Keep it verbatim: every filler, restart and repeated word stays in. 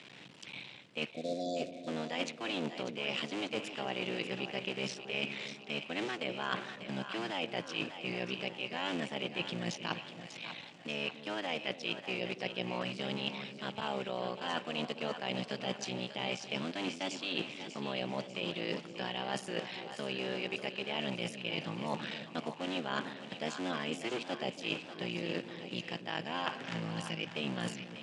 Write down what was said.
でこれはこの第一コリントで初めて使われる呼びかけでして、でこれまではこの兄弟たちという呼びかけがなされてきました。で兄弟たちという呼びかけも非常に、まあ、パウロがコリント教会の人たちに対して本当に親しい思いを持っていることを表すそういう呼びかけであるんですけれども、まあ、ここには私の愛する人たちという言い方があのされています。